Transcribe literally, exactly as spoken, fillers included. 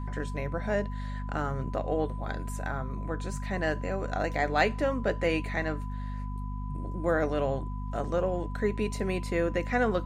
neighborhood. Um, the old ones um, were just kind of, they like I liked them, but they kind of were a little a little creepy to me too. They kind of looked